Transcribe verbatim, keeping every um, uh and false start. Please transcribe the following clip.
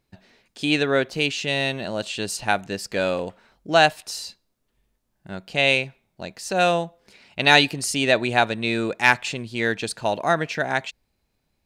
key the rotation, and let's just have this go left. Okay, like so. And now you can see that we have a new action here just called armature action.